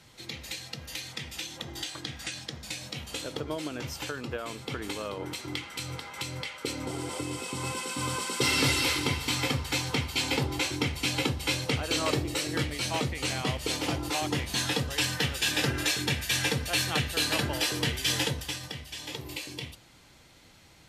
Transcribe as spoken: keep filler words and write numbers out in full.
At the moment it's turned down pretty low. I don't know if you can hear me talking now, but I'm talking right in front of the camera. That's not turned up all the way either.